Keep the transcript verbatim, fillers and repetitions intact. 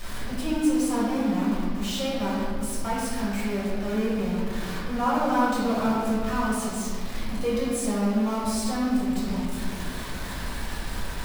The kings of Sardinia, of Sheba, the spice country of Arabia, were not allowed to go out of their palaces. If they did so, the mob stoned them to death.